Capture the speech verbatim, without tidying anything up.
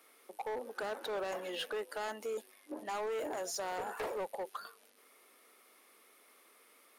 ubwoko bwatoranyijwe kandi na we azarokoka